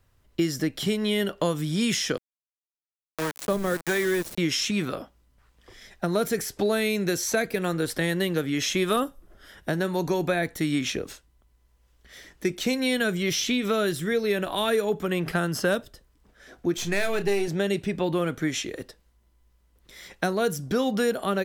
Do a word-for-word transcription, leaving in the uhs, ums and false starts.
is the kinyan of Yishuv, or Tomar Geiris Yeshiva. And let's explain the second understanding of Yeshiva, and then we'll go back to Yishuv. The kinyan of Yeshiva is really an eye-opening concept, which nowadays many people don't appreciate. And let's build it on a